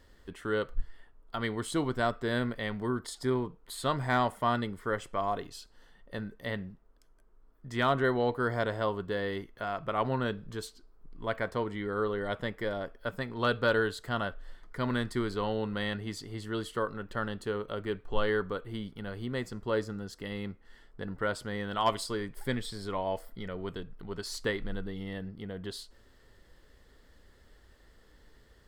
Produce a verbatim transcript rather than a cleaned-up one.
the trip. I mean, we're still without them, and we're still somehow finding fresh bodies. And and DeAndre Walker had a hell of a day, uh, but I want to just, like I told you earlier, I think uh, I think Ledbetter is kind of coming into his own, man. He's he's really starting to turn into a good player, but he you know he made some plays in this game that impressed me, and then obviously finishes it off, you know, with a with a statement at the end, you know, just.